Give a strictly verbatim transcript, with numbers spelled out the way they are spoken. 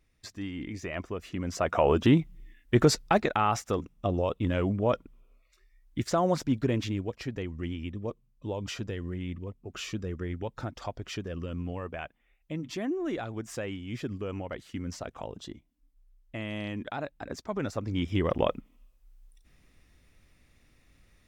the example of human psychology, because I get asked a, a lot, you know, what, if someone wants to be a good engineer, what should they read? What blogs should they read? What books should they read? What kind of topics should they learn more about? And generally, I would say you should learn more about human psychology. And I don't, it's probably not something you hear a lot.